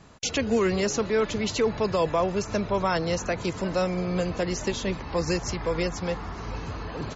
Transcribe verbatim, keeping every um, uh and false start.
Szczególnie sobie oczywiście upodobał występowanie z takiej fundamentalistycznej pozycji, powiedzmy,